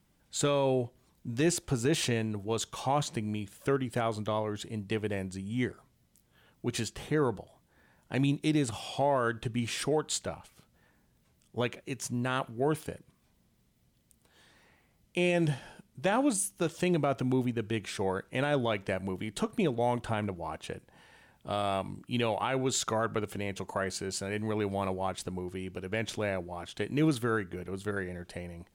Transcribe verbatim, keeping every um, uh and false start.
So this position was costing me thirty thousand dollars in dividends a year, which is terrible. I mean, it is hard to be short stuff. Like, it's not worth it. And that was the thing about the movie The Big Short, and I liked that movie. It took me a long time to watch it. Um, you know, I was scarred by the financial crisis, and I didn't really want to watch the movie, but eventually I watched it, and it was very good. It was very entertaining.